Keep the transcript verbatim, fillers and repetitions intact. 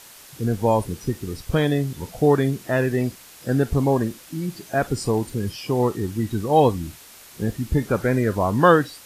It involves meticulous planning, recording, editing, and then promoting each episode to ensure it reaches all of you. And if you picked up any of our merch,